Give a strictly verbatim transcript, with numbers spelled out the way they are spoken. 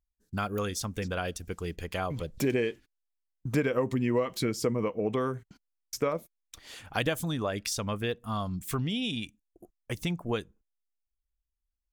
not really something that I typically pick out. But did it did it open you up to some of the older stuff? I definitely like some of it. Um, for me, I think what